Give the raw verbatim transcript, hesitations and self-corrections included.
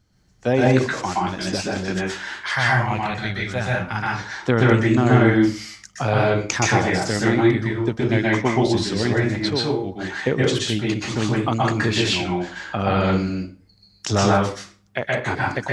They've got five minutes left to live. How am I going to be with them? And there have been no um, caveats, there have been no, been no clauses or anything at all. It will just be completely unconditional um, love,